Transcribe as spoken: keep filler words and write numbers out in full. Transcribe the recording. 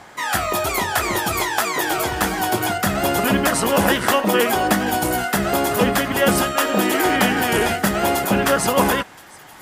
بلبس روحي خمري خايف بلياس مني بلبس روحي